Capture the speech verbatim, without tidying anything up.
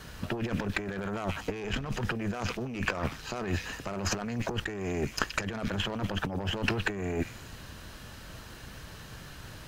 tuya, porque de verdad eh, es una oportunidad única, ¿sabes? Para los flamencos que, que haya una persona pues como vosotros que